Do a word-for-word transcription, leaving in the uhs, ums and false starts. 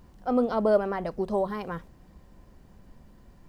เออมึงเอาเบอร์มันมาเดี๋ยวกูโทรให้มา